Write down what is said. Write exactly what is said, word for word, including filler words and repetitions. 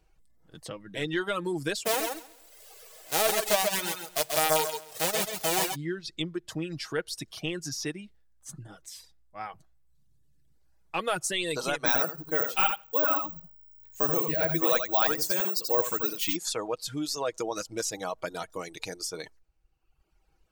It's overdue. And you're going to move this one? Now you're talking about twenty-four years in between trips to Kansas City? It's nuts. Wow. I'm not saying it Does can't that matter? Who cares? I, well, well, for who? Yeah, I'd be for like, like Lions fans or for the Chiefs, or what's who's like the one that's missing out by not going to Kansas City?